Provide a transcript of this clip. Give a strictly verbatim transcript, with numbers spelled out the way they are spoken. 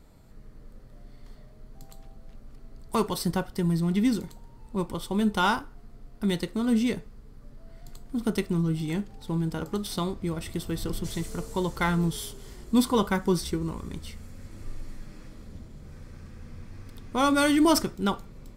Ou eu posso tentar ter mais um divisor. Ou eu posso aumentar a minha tecnologia. Vamos com a tecnologia. Vamos aumentar a produção. E eu acho que isso vai ser o suficiente para colocarmos, nos colocar positivo novamente. Qual é o melhor de mosca? Não.